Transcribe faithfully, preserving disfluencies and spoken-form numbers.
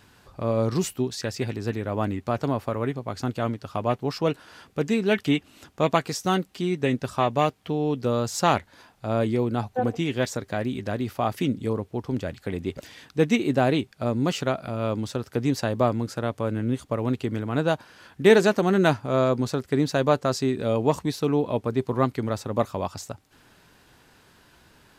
روستو سیاسي هلې ځلې روانې په اتمه فروری په پاکستان کې عام انتخابات وشول. په دې لړ کې په پاکستان کې د انتخاباتو د سار یو نه حکومتي غیر سرکاري اداري فافین یو رپورټ هم جاری کړی دی. د دې ادارې مشره مسرت قدیم صاحبہ موږ سره په نننی خبرونه کې ملمنه ده. ډیره زیاته مننه مسرت قدیم صاحبہ، تاسو وخت وسلو او په دې پروګرام کې مرا سره برخه واخیسته.